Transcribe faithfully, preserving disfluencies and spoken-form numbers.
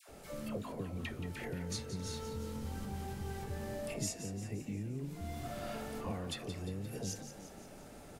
According to appearances, he said that you are to live as